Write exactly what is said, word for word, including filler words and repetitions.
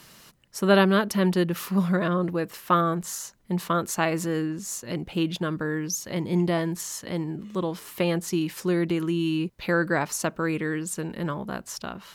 so that I'm not tempted to fool around with fonts and font sizes and page numbers and indents and little fancy fleur-de-lis paragraph separators and, and all that stuff.